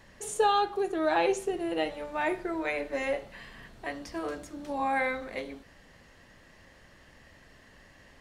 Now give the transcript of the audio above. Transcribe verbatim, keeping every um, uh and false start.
Sock with rice in it, and you microwave it until it's warm, and you